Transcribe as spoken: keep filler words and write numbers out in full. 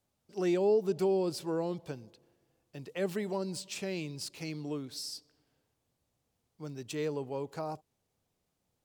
All the doors were opened, and everyone's chains came loose. When the jailer woke up,